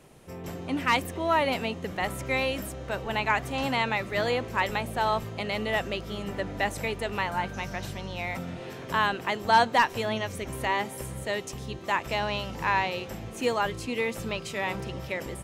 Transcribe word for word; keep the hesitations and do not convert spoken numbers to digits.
In high school, I didn't make the best grades, but when I got to A and M, I really applied myself and ended up making the best grades of my life my freshman year. Um, I love that feeling of success, so to keep that going, I see a lot of tutors to make sure I'm taking care of business.